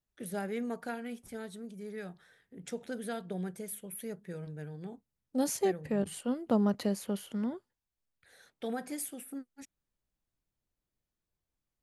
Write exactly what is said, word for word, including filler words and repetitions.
Güzel, benim makarna ihtiyacımı gideriyor. Çok da güzel domates sosu yapıyorum ben onu. Nasıl Süper oluyor. yapıyorsun domates sosunu? Domates sosunu